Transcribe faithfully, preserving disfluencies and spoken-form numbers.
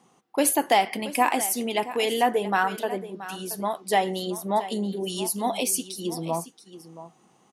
Questa tecnica è simile a quella dei mantra del buddismo, jainismo, induismo e sikhismo.